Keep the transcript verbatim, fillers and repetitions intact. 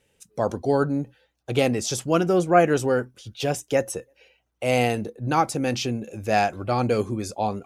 Barbara Gordon, again, it's just one of those writers where he just gets it. And not to mention that Redondo, who is on